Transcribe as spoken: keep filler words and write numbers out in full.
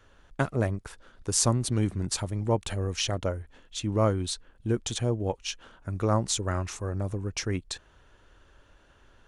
At length, the sun's movements having robbed her of shadow, she rose, looked at her watch, and glanced around for another retreat.